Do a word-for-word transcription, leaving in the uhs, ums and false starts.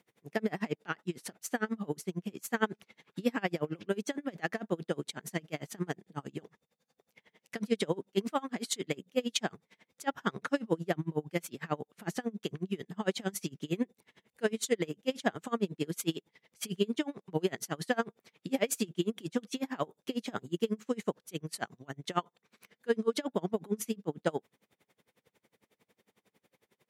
今日係八月十三號星期三，以下由陸女珍為大家報道詳細嘅新聞內容。今朝早，警方喺雪梨機場執行拘捕任務嘅時候，發生警員開槍事件。據雪梨機場方面表示，事件中冇人受傷，而喺事件結束之後，機場已經恢復正常運作。據澳洲廣播公司報道，